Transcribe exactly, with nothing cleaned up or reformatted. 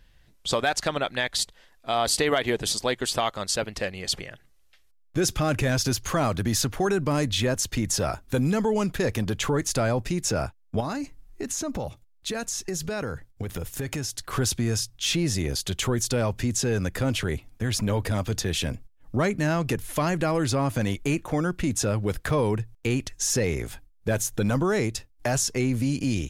So that's coming up next. Uh, stay right here. This is Lakers Talk on seven ten E S P N. This podcast is proud to be supported by Jets Pizza, the number one pick in Detroit-style pizza. Why? It's simple. Jets is better. With the thickest, crispiest, cheesiest Detroit-style pizza in the country, there's no competition. Right now, get five dollars off any eight-corner pizza with code eight save. That's the number eight, S A V E.